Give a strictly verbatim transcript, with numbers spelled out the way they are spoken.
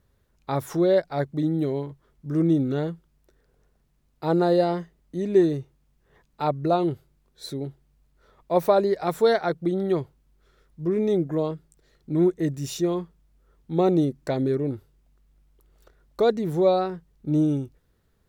Afue akpinyo blunina anaya ile ablanso ɔfali afue akpinyo blunigloa nu édition mani Cameroun, Côte d'Ivoire ni